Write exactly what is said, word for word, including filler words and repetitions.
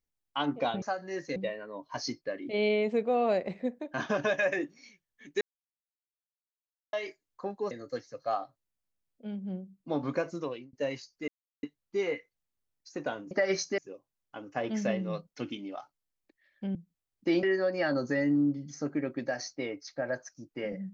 アンカーさんねん生みたいなのを走ったり。えー、すごい。で、高校生の時とか、うんうん、もう部活動引退してて、してたんです。引退してですよ。あの体育祭の時には。うんうん、で、いるのにあの全速力出して力尽きて、うん